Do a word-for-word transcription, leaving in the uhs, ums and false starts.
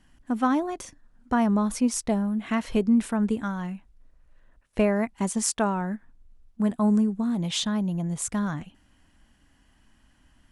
A violet by a mossy stone half hidden from the eye, fair as a star when only one is shining in the sky.